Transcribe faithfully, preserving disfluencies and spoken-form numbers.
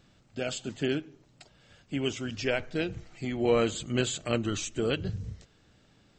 destitute. He was rejected. He was misunderstood.